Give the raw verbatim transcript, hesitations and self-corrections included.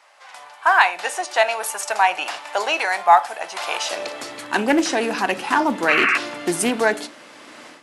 Hi, this is Jenny with System I D, the leader in barcode education. I'm going to show you how to calibrate the Zebra